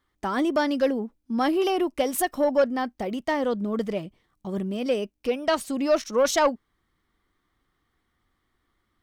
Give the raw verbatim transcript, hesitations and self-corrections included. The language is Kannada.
ತಾಲಿಬಾನಿಗಳು ಮಹಿಳೇರು ಕೆಲ್ಸಕ್ ಹೋಗೋದ್ನ ತಡೀತಾ ಇರೋದ್ ನೋಡುದ್ರೆ ಅವ್ರ್ ಮೇಲೆ ಕೆಂಡ ಸುರ್ಯೋಷ್ಟ್ ರೋಷ ಉಕ್ಕಿ